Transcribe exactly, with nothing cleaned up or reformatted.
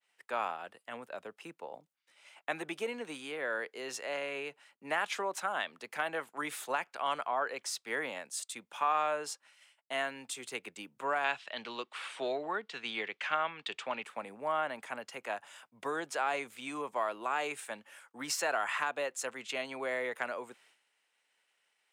God and with other people. And the beginning of the year is a natural time to kind of reflect on our experience, to pause and to take a deep breath and to look forward to the year to come, to twenty twenty-one, and kind of take a bird's eye view of our life and reset our habits every January or kind of over